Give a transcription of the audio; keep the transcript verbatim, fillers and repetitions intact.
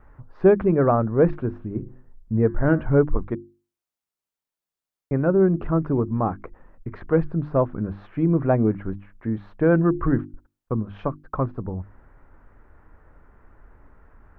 circling around restlessly in the apparent hope of getting another encounter with Mike, expressed himself in a stream of language which drew stern reproof from the shocked constable.